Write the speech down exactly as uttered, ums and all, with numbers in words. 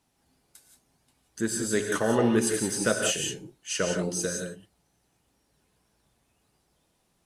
"This is a common misconception," Sheldon said.